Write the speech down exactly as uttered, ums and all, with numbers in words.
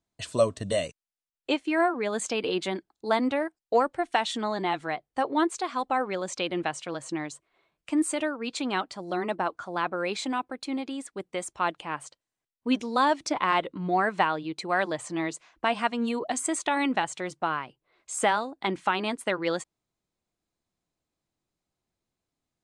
flow today. If you're a real estate agent, lender, or professional in Everett that wants to help our real estate investor listeners, consider reaching out to learn about collaboration opportunities with this podcast. We'd love to add more value to our listeners by having you assist our investors buy, sell, and finance their real estate.